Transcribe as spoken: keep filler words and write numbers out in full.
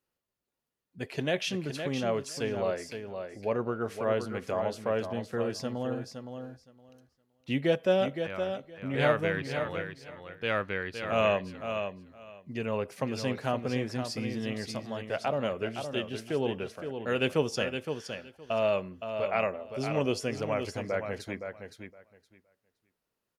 The connection, the connection between, I would say, I would like, say like Whataburger fries Whataburger and McDonald's fries, fries being fairly similar. similar. Do you get that? Do you get they that? Are, you they are very similar. very similar. They are very similar. Um, um, you know, like from the same company, the same seasoning or something like that. I don't know. They're just they just feel a little different, or they feel the same. They feel the same. Um, but I don't know. This is one of those things I might have to come back next week. Back next week.